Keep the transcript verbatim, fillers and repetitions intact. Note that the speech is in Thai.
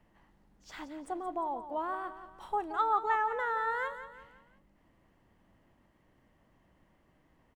ฉันจะมาบอกว่าผลออกแล้วนะ